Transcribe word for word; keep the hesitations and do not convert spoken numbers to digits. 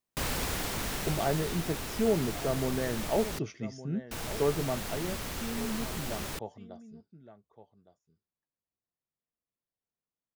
Um eine Infektion mit Salmonellen auszuschließen, sollte man Eier zehn Minuten lang kochen lassen.